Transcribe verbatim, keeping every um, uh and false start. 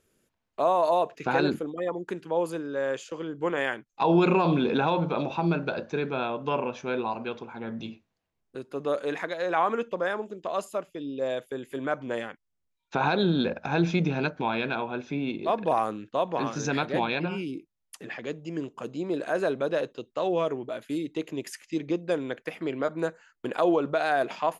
اه اه بتتكلم في فهل الميه ممكن تبوظ ال- الشغل البنى يعني. او الرمل، الهواء بيبقى محمل بأتربة ضارة شوية للعربيات والحاجات دي. التض... الحاجة العوامل الطبيعيه ممكن تاثر في ال- في ال- في المبنى يعني. فهل هل في دهانات معينة او هل في طبعا طبعا التزامات الحاجات معينة؟ دي، الحاجات دي من قديم الازل بدات تتطور، وبقى فيه تكنيكس كتير جدا انك تحمي المبنى، من اول بقى الحفر